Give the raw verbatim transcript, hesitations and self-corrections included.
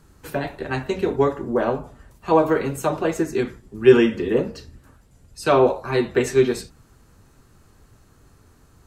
Effect, and I think it worked well. However, in some places it really didn't. So I basically just